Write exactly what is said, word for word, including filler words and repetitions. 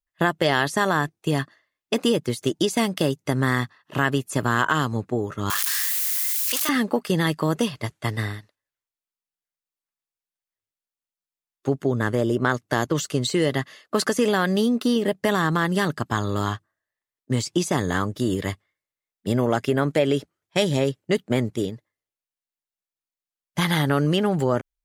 rapeaa salaattia ja tietysti isän keittämää ravitsevaa aamupuuroa. Mitähän kukin aikoo tehdä tänään? Pupunaveli malttaa tuskin syödä, koska sillä on niin kiire pelaamaan jalkapalloa. Myös isällä on kiire. Minullakin on peli. Hei hei, nyt mentiin. Tänään on minun vuoro.